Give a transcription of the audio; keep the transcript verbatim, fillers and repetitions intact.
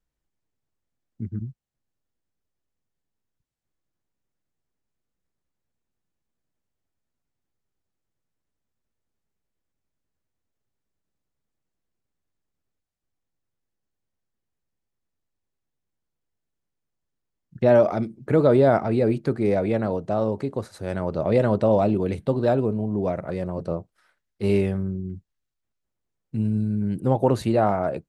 Ujú. Claro, am- creo que había, había visto que habían agotado, ¿qué cosas habían agotado? Habían agotado algo, el stock de algo en un lugar habían agotado. Em, mm, no me acuerdo si era